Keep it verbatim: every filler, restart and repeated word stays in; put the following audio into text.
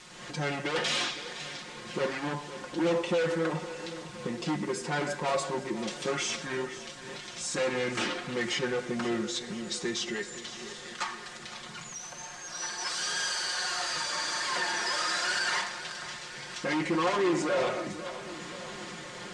a tiny bit. Gotta be real, real careful and keep it as tight as possible, getting the first screw set in, make sure nothing moves and you stay straight. Now you can always uh,